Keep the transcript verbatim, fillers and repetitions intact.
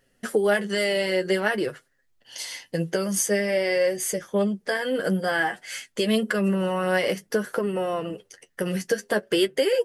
jugar de, de varios. Entonces se juntan, onda, tienen como estos como, como estos tapetes